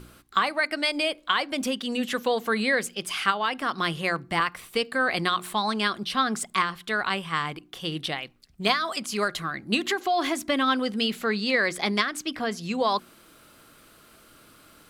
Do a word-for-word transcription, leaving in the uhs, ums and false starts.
I recommend it. I've been taking Nutrafol for years. It's how I got my hair back thicker and not falling out in chunks after I had K J. Now it's your turn. Nutrafol has been on with me for years, and that's because you all